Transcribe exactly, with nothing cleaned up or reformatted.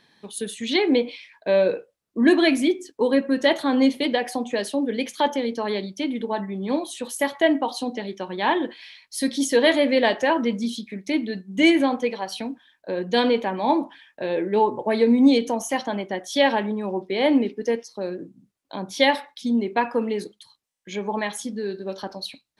sur ce sujet, mais euh, le Brexit aurait peut-être un effet d'accentuation de l'extraterritorialité du droit de l'Union sur certaines portions territoriales, ce qui serait révélateur des difficultés de désintégration euh, d'un État membre. Euh, le Royaume-Uni étant certes un État tiers à l'Union européenne, mais peut-être euh, un tiers qui n'est pas comme les autres. Je vous remercie de, de votre attention.